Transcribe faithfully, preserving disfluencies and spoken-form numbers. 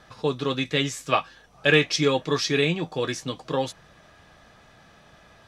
Od roditeljstva. Reč je o proširenju korisnog prostora